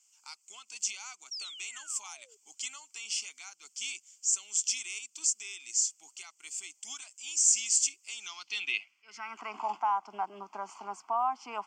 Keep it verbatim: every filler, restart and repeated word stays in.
A conta de água também não falha. O que não tem chegado aqui são os direitos deles, porque a prefeitura insiste em não atender. Eu já entrei em contato na, no transporte, eu